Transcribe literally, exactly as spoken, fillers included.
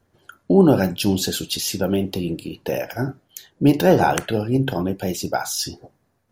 Uno raggiunse successivamente l'Inghilterra, mentre l'altro rientrò nei Paesi Bassi.